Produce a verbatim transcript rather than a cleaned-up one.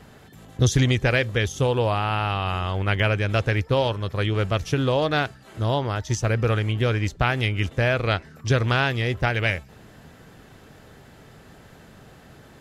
non si limiterebbe solo a una gara di andata e ritorno tra Juve e Barcellona, no, ma ci sarebbero le migliori di Spagna, Inghilterra, Germania, Italia. Beh,